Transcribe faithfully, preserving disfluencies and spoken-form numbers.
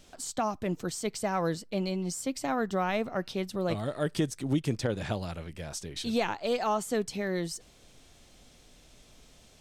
stopping for six hours. And in a six hour drive, our kids were like... Our, our kids, we can tear the hell out of a gas station. Yeah, it also tears...